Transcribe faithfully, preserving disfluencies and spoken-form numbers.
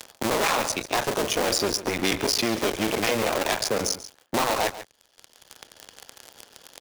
morality, ethical choices, the, the pursuit of eudaimonia or excellence, moral